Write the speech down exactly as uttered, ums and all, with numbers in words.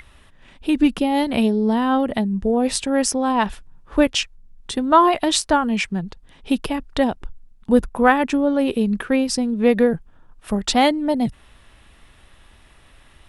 He began a loud and boisterous laugh, which, to my astonishment, he kept up, with gradually increasing vigor, for ten minutes.